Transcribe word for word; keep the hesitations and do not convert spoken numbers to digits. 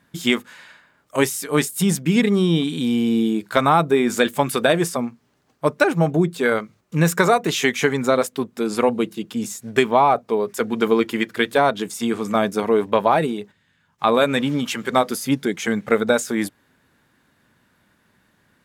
Ось, ось ці збірні і Канади з Альфонсо Девісом. От теж, мабуть, не сказати, що якщо він зараз тут зробить якісь дива, то це буде велике відкриття, адже всі його знають за грою в Баварії. Але на рівні чемпіонату світу, якщо він проведе свої